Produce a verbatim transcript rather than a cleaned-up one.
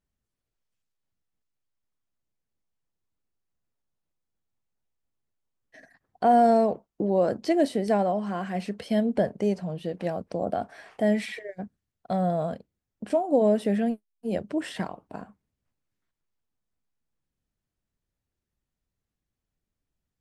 呃，我这个学校的话还是偏本地同学比较多的，但是，嗯、中国学生也不少吧。